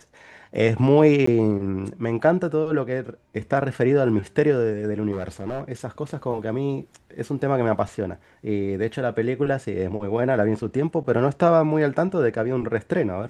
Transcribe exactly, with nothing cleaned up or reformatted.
Es muy... Me encanta todo lo que está referido al misterio de- del universo, ¿no? Esas cosas como que a mí es un tema que me apasiona. Y de hecho la película sí es muy buena, la vi en su tiempo, pero no estaba muy al tanto de que había un reestreno. A ver.